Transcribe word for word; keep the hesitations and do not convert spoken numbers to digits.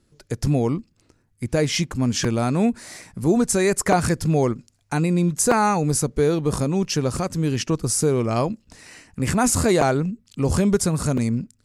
אתמול, איתי שיקמן שלנו, והוא מצייץ כך אתמול. אני נמצא, הוא מספר, בחנות של אחת מרשתות הסלולר. נכנס חייל, לוחם בצנחנים,